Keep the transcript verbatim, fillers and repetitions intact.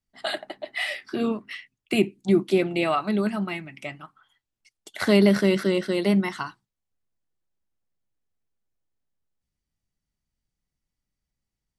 คือติดอยู่เกมเดียวอ่ะไม่รู้ทำไมเหมือนกันเนาะเคยเลยเคยเคยเคยเล่นไหมคะ